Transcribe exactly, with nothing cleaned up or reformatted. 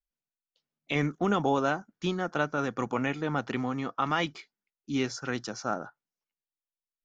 En una boda, Tina trata de proponerle matrimonio a Mike y es rechazada.